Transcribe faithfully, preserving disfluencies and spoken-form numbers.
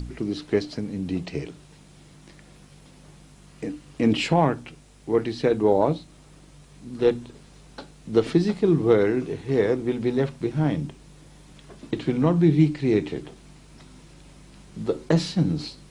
to this question in detail. In, in short, what he said was that the physical world here will be left behind. It will not be recreated. The essence